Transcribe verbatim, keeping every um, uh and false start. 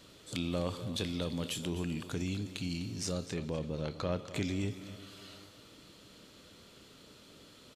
अल्लाह जल्ला मजदुहुल करीम की ज़ात बाबरकात के लिए